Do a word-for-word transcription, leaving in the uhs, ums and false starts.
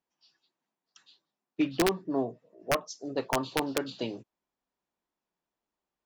We don't know what's in the confounded thing.